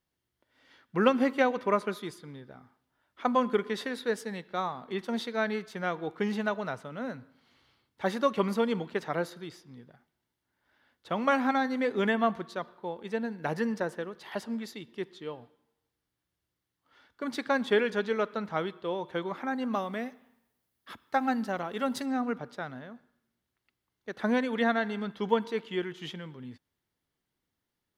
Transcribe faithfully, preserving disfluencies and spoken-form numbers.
물론 회개하고 돌아설 수 있습니다. 한번 그렇게 실수했으니까 일정 시간이 지나고 근신하고 나서는 다시 더 겸손히 목회 잘할 수도 있습니다. 정말 하나님의 은혜만 붙잡고 이제는 낮은 자세로 잘 섬길 수 있겠지요. 끔찍한 죄를 저질렀던 다윗도 결국 하나님 마음에 합당한 자라 이런 칭함을 받지 않아요? 당연히 우리 하나님은 두 번째 기회를 주시는 분이세요.